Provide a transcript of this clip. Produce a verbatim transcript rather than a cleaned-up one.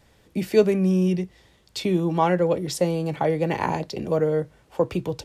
you feel the need to monitor what you're saying and how you're going to act in order for people to